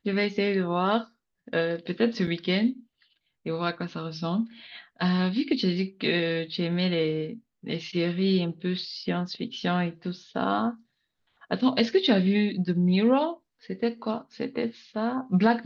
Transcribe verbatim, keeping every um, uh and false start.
Je vais essayer de voir, euh, peut-être ce week-end, et voir à quoi ça ressemble. Euh, vu que tu as dit que tu aimais les, les séries un peu science-fiction et tout ça. Attends, est-ce que tu as vu The Mirror? C'était quoi? C'était ça? Black